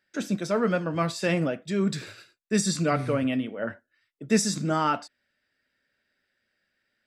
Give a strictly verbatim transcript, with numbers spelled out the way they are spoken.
Interesting, because I remember Mars saying, like, dude, this is not going anywhere. This is not